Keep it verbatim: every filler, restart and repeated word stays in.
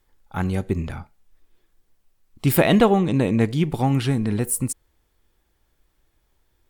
Anja Binder. Die Veränderungen in der Energiebranche in den letzten